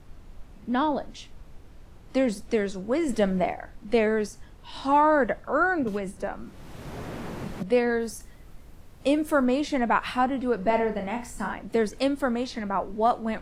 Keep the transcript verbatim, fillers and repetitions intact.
knowledge. There's, there's wisdom there. There's hard-earned wisdom. There's information about how to do it better the next time. There's information about what went